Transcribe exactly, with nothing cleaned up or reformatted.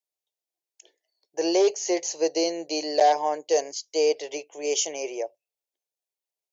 The lake sits within the Lahontan State Recreation Area.